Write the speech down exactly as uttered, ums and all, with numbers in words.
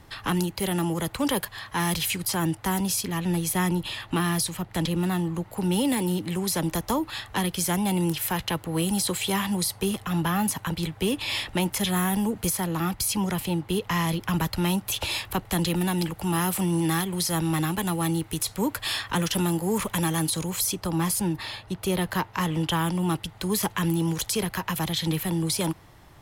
amin'ny toerana moratondraka ary fiotsahan'ny tany sy lalana izany. Mahazo fampitandremana ny loko mena ny loza mitatao araka izany any amin'ny faritra Boeny, Sofia, Nosbe, Ambanja, Ambilobe, Maintirano, Besalampy sy Morafembe ary Ambatomeinty. Fampitandremana amin'ny loko mavo na loza manambana ho an'ny Pitsbook, Alotra Mangoro, Analanjorofo sy Tomasina. Iteraka alondrano mampidoza amin'ny morontsiraka avaratra ndrefa ny nosy ihany